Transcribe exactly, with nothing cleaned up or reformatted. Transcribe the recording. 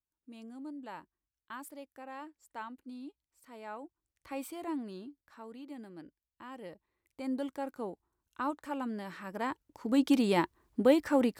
मेङोमोनब्ला आचरेकरा स्टाम्पनि सायाव थाइसे रांनि खाउरि दोनोमोन आरो तेन्दुलकारखौ आउट खालामनो हाग्रा खुबैगिरिया बै खाउरिखौ